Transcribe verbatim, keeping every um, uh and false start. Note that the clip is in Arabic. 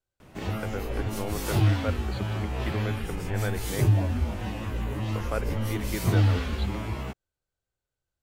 ان هو مثلا في فرق ستمية كيلو متر من هنا لهناك، ففرق كبير جدا او